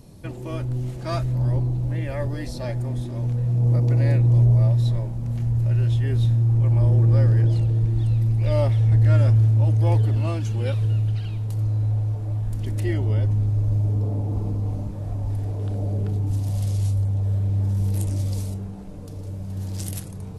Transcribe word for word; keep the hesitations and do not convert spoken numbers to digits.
foot cotton rope. Me, I recycle, so I've been in it a little while, so I just use one of my old lariats. Uh, I got a old broken lunge whip to cue with.